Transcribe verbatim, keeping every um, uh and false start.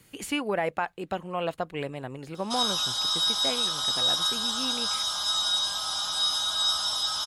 Σίγουρα υπά, υπάρχουν όλα αυτά που λέμε, να μείνεις λίγο μόνος, να σκεφτείς τι θέλεις, να καταλάβεις τι έχει γίνει.